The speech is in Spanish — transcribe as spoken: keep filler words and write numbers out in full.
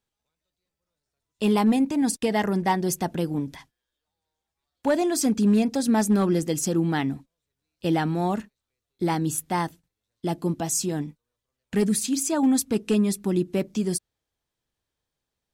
En la mente nos queda rondando esta pregunta. ¿Pueden los sentimientos más nobles del ser humano, el amor, la amistad, la compasión, reducirse a unos pequeños polipéptidos